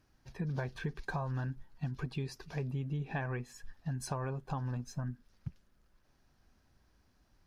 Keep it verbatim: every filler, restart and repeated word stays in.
Directed by Trip Cullman and produced by Dee Dee Harris and Sorrell Tomlinson.